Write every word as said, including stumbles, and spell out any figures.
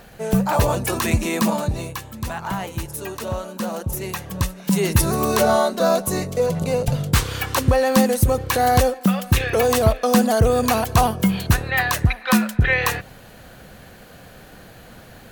I want to make money. My eye too done dirty. Yeah, too done dirty. Yeah, yeah. I'm gonna make you smoke caro. Roll your own aroma. Uh.